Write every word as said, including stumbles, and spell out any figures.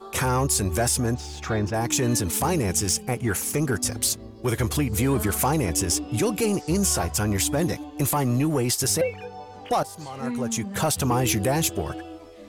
Accounts, investments, transactions, and finances at your fingertips. With a complete view of your finances, you'll gain insights on your spending and find new ways to save. Plus, Monarch lets you customize your dashboard.